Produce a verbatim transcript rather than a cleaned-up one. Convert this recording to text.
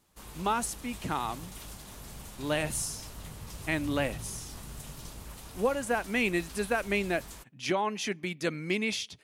must become less and less. What does that mean? Does that mean that John should be diminished